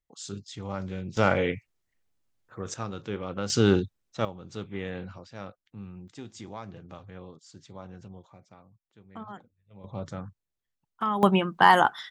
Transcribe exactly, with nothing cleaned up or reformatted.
十几万人在合唱的，对吧？但是在我们这边好像，嗯，就几万人吧，没有十几万人这么夸张，就没有国啊内那么夸张。啊，我明白了。